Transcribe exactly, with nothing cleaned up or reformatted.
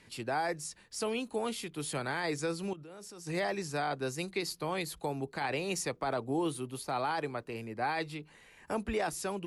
Entidades são inconstitucionais as mudanças realizadas em questões como carência para gozo do salário e maternidade, ampliação do